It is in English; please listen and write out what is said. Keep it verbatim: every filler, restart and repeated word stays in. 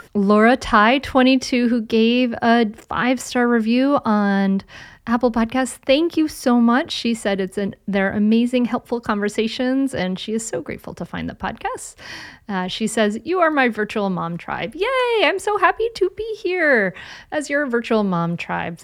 Laura Ty twenty-two, who gave a five-star review on Apple Podcasts. Thank you so much. She said it's an they're amazing, helpful conversations, and she is so grateful to find the podcasts. Uh, she says, you are my virtual mom tribe. Yay! I'm so happy to be here as your virtual mom tribe.